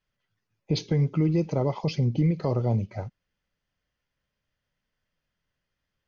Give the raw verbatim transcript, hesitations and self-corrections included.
Esto incluye trabajos en química orgánica.